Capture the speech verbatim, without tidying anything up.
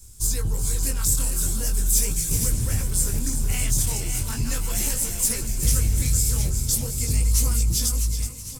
Zero, then I start to levitate. Rip rappers a new asshole. I never hesitate. Drake beats on, smoking that chronic just.